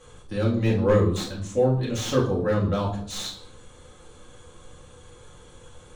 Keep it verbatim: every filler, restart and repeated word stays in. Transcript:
The young men rose and formed in a circle round Malchus.